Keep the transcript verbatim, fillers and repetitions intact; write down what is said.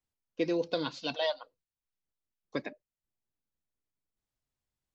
¿Qué te gusta más, la playa o no? Cuéntame.